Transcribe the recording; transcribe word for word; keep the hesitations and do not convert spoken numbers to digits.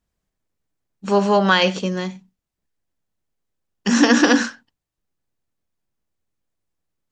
Vovô Mike, né?